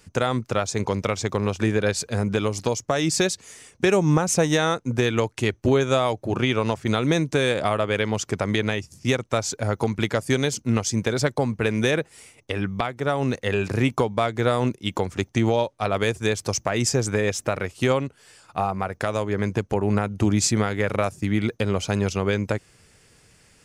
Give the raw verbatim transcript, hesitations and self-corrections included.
Trump tras encontrarse con los líderes de los dos países, pero más allá de lo que pueda ocurrir o no finalmente, ahora veremos que también hay ciertas uh, complicaciones, nos interesa comprender el background, el rico background y conflictivo a la vez de estos países, de esta región, uh, marcada obviamente por una durísima guerra civil en los años noventa.